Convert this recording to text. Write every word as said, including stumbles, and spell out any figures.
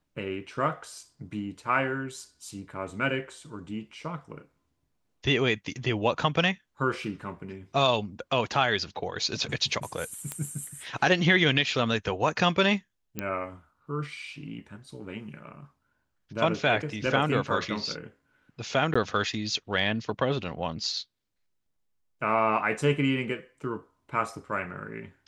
A, trucks, B, tires, C, cosmetics, or D, chocolate? The wait, the, the what company? Hershey Company. Oh, oh, tires, of course. It's it's a chocolate. I didn't hear you initially. I'm like, the what company? Yeah, Hershey, Pennsylvania. That Fun is, I fact, guess the they have a founder theme of park, don't Hershey's, they? the founder of Hershey's ran for president once. Uh, I take it you didn't get through past the primary.